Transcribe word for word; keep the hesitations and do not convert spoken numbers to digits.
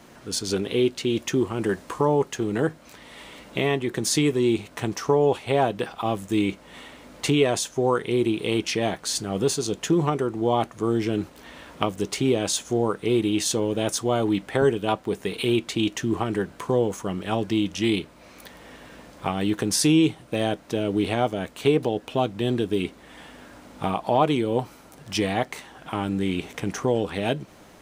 This is an A T two hundred Pro tuner, and you can see the control head of the T S four eighty H X. Now this is a two hundred watt version of the T S four eighty, so that's why we paired it up with the A T two hundred Pro from L D G. Uh, you can see that uh, we have a cable plugged into the uh, audio jack on the control head.